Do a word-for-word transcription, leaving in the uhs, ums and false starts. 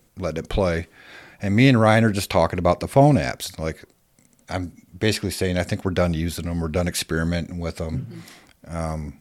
letting it play. And me and Ryan are just talking about the phone apps. Like, I'm basically saying, I think we're done using them. We're done experimenting with them. Mm-hmm. Um,